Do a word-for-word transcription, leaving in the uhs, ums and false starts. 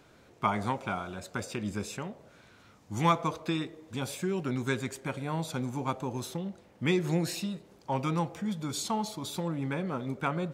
par exemple la, la spatialisation, vont apporter bien sûr de nouvelles expériences, un nouveau rapport au son, mais vont aussi, en donnant plus de sens au son lui-même, nous permettre